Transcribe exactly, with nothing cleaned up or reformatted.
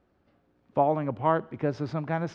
falling apart because of some kind of